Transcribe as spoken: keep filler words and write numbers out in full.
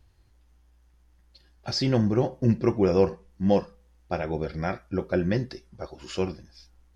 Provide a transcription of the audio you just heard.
Así nombró un procurador, Mor, para gobernar localmente bajo sus órdenes.